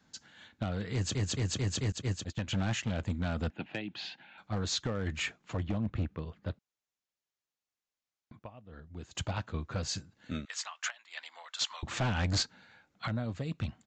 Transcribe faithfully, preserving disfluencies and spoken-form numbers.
Now, it's it's it's it's it's it's, it's internationally, I think, now that the vapes are a scourge for young people that bother with tobacco because mm. it's not trendy anymore to smoke. Fags are now vaping.